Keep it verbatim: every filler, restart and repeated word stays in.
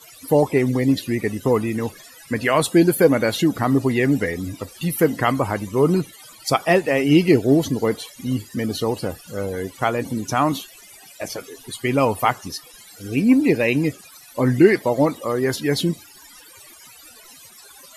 four-game winning streak er de på lige nu. Men de har også spillet fem af deres syv kampe på hjemmebanen, og de fem kampe har de vundet, så alt er ikke rosenrødt i Minnesota. Uh, Karl Anthony Towns altså, det spiller jo faktisk rimelig ringe og løber rundt, og jeg, jeg synes,